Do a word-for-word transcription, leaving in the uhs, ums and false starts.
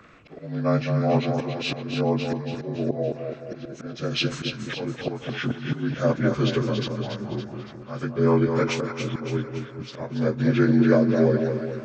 Only nineteen yards off of seven yards from the overall. It's a fantastic feat. Charlie Clark should be really happy with his defensive line. I think they are the X factor really. Stopping that D J Lee out of the way.